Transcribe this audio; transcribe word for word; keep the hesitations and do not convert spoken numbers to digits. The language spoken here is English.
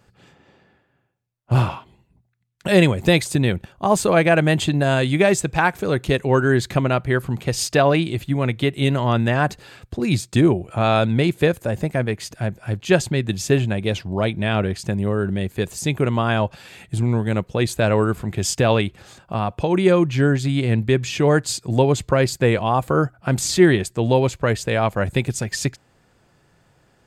Oh. Anyway, thanks to Noon. Also, I got to mention, uh, you guys, the pack filler kit order is coming up here from Castelli. If you want to get in on that, please do. Uh, May fifth, I think I've, ex- I've I've just made the decision, I guess, right now to extend the order to May fifth. Cinco de Mayo is when we're going to place that order from Castelli. Uh, Podio, jersey, and bib shorts, lowest price they offer. I'm serious, the lowest price they offer. I think it's like six.